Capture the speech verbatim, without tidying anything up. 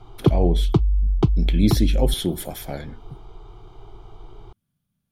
aus und ließ sich aufs Sofa fallen.